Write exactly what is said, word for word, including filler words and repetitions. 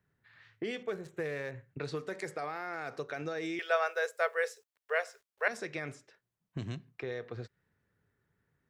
Y pues, este, resulta que estaba tocando ahí la banda esta Brass, Brass, Brass Against, uh-huh. que pues es